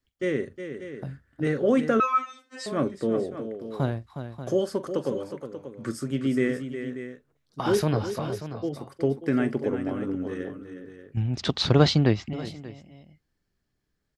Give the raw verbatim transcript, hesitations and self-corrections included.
で、で、置いたしまうと、はい。高速とかがぶつ切りで、あ、そうなんですか。高速通ってないところもあるんで、うん、ちょっとそれはしんどいですね。